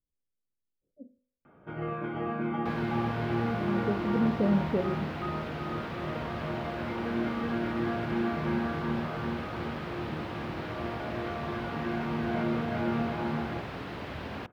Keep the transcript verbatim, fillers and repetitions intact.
Tô aqui brincando, querido.